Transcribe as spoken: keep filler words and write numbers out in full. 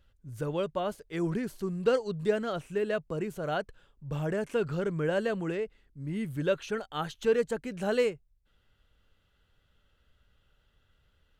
जवळपास एवढी सुंदर उद्यानं असलेल्या परिसरात भाड्याचं घर मिळाल्यामुळे मी विलक्षण आश्चर्यचकित झाले.